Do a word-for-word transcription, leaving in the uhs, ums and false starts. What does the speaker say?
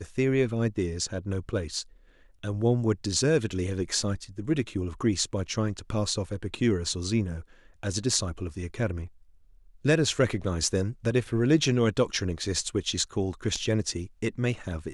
the theory of ideas had no place, and one would deservedly have excited the ridicule of Greece by trying to pass off Epicurus or Zeno as a disciple of the Academy. Let us recognize, then, that if a religion or a doctrine exists which is called Christianity, it may have